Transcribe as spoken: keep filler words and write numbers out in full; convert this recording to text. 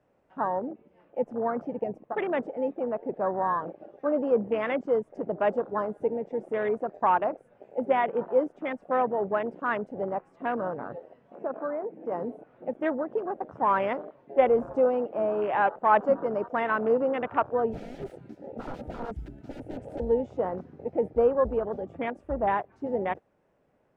home. It's warranted against pretty much anything that could go wrong. One of the advantages to the Budget Blinds Signature series of products is that it is transferable one time to the next homeowner. So for instance, if they're working with a client that is doing a uh, project and they plan on moving in a couple of years, it's a solution because they will be able to transfer that to the next